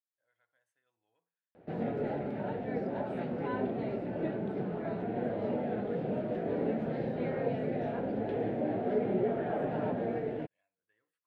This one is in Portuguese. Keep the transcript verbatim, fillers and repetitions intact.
Eu já conheço a Elô. Daí eu fico